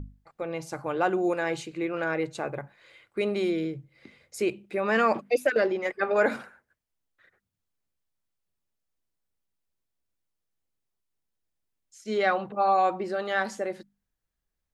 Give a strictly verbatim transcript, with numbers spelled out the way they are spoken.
connessa con la luna, i cicli lunari, eccetera. Quindi sì, più o meno questa è la linea di lavoro. Sì, è un po' bisogna essere